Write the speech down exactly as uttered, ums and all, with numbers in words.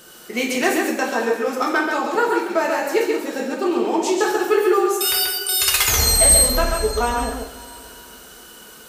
اللي انت لازم تدخل الفلوس، اما انت برافو الكبارات يدخلوا في خدمتهم ومشي تدخل في الفلوس. ايش مطبق قانون